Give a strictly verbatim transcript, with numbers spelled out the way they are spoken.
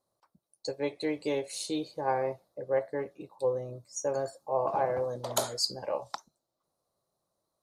The victory gave Sheehy a record-equalling seventh All-Ireland winners' medal.